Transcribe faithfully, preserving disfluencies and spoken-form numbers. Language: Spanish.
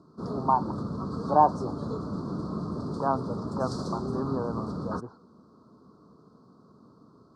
humana. Gracias. Me encanta, me encanta. Pandemia de los diarios.